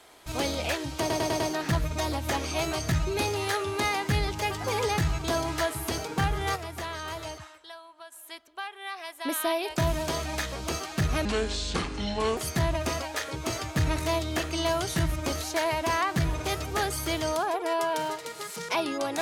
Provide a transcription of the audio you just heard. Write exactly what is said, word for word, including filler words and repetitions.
والامتى انا هفضل افهمك من يوم ما قابلتك لك، لو بصيت بره هزعلك، لو بصيت بره هزعلك. مسيطرة همشيك مسطرة، هخليك لو شفت في شارع بنت تبص لورا. ايوه